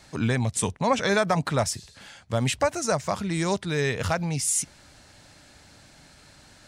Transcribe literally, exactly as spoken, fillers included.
למצות. ממש עלילת דם קלאסית. והמשפט הזה הפך להיות לאחד מס...